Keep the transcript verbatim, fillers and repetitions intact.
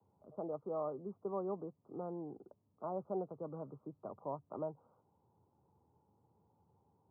kände jag, för jag visste det var jobbigt, men nej, jag kände att jag behövde sitta och prata. Men